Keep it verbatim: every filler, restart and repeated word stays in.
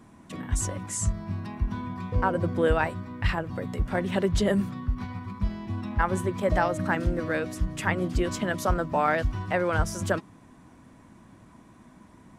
gymnastics. Out of the blue, I had a birthday party at a gym. I was the kid that was climbing the ropes, trying to do chin-ups on the bar. Everyone else was jumping.